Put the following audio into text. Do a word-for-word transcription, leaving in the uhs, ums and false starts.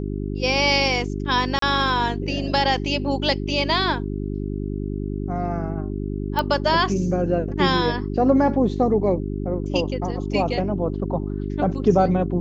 Yes, खाना। तीन बार आती है, भूख लगती है ना। हाँ। अब बता। और तीन बार जाती भी है। हाँ चलो मैं पूछता हूँ, रुको रुको, ठीक है, चल आपको ठीक आता है। है ना बहुत, रुको। अब की बार पूछ। मैं